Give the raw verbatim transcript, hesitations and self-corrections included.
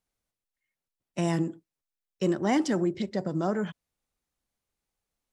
And in Atlanta, we picked up a motorhome